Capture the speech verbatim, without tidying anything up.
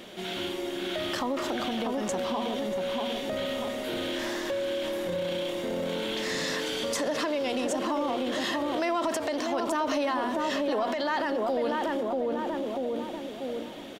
เขาคือคนคนเดียวกันกับพ่อฉันจะทำยังไงดีจ๊ะพ่อไม่ว่าเขาจะเป็นโถนเจ้าพญาหรือว่าเป็นราชอังกูล